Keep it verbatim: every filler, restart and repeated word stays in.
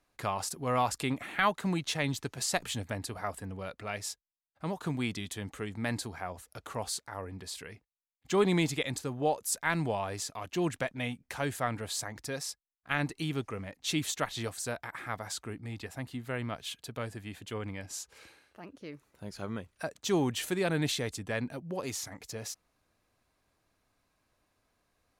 podcast, we're asking how can we change the perception of mental health in the workplace and what can we do to improve mental health across our industry. Joining me to get into the whats and whys are George Bettany, co-founder of Sanctus, and Eva Grimmett, Chief Strategy Officer at Havas Group Media. Thank you very much to both of you for joining us. Thank you. Thanks for having me. Uh, George, for the uninitiated then, uh, what is Sanctus?